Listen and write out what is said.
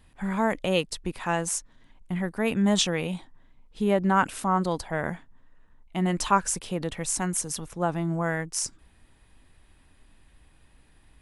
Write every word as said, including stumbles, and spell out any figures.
Her heart ached because, in her great misery, he had not fondled her and intoxicated her senses with loving words.